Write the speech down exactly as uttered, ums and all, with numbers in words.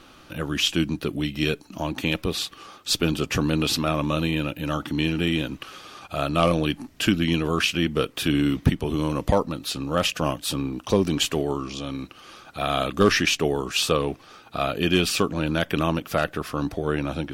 Every student that we get on campus spends a tremendous amount of money in, in our community, and uh, not only to the university, but to people who own apartments and restaurants and clothing stores and uh, grocery stores. So uh, it is certainly an economic factor for Emporia, and I think